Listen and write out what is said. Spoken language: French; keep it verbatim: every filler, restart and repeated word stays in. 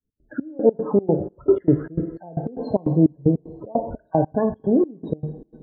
Puis au four préchauffé à deux cents degrés quatre à cinq minutes.